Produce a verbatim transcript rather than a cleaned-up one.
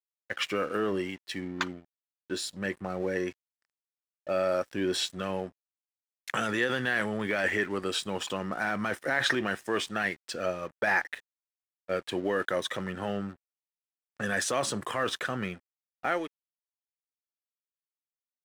extra early to just make my way uh, through the snow. Uh, the other night when we got hit with a snowstorm, uh, my actually my first night uh, back uh, to work, I was coming home and I saw some cars coming. I always